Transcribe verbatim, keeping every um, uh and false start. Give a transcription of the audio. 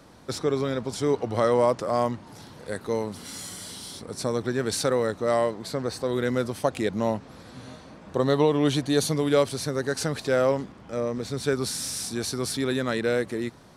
Dneska rozhodně nepotřebuji obhajovat a jako ať se na to klidně vyserou, jako já už jsem ve stavu, kde mi je to fakt jedno. Pro mě bylo důležité, že jsem to udělal přesně tak, jak jsem chtěl. Myslím si, že, to, že si to svý lidi najde, který